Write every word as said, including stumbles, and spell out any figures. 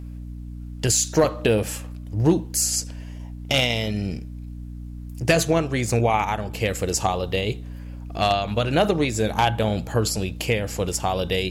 destructive roots. And that's one reason why I don't care for this holiday. Um, but another reason I don't personally care for this holiday